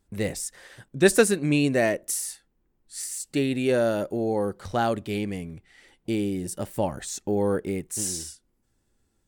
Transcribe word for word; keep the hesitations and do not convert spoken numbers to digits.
this. This doesn't mean that Stadia or cloud gaming is a farce or it's mm.